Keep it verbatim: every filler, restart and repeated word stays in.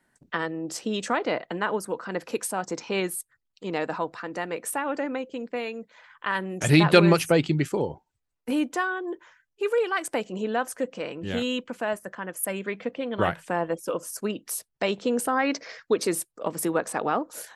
And he tried it. And that was what kind of kickstarted his, you know, the whole pandemic sourdough making thing. And had he done was, much baking before? He'd done, he really likes baking. He loves cooking. Yeah. He prefers the kind of savory cooking, and right. I prefer the sort of sweet baking side, which is obviously works out well.